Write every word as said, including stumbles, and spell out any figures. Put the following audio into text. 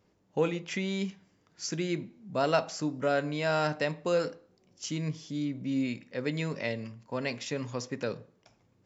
Holy Tree, Sri Balasubramaniar Temple, Chin Bee Avenue and Connexion Hospital